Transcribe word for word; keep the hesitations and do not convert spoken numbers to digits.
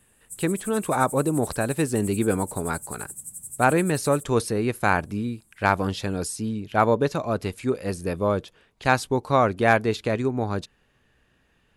که میتونن تو ابعاد مختلف زندگی به ما کمک کنن. برای مثال توسعه فردی، روانشناسی، روابط عاطفی و ازدواج، کسب و کار، گردشگری و مهاجرت.